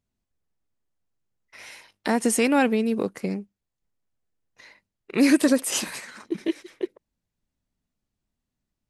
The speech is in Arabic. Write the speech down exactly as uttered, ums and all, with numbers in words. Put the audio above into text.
اه تسعين واربعين يبقى اوكي. مية وتلاتين.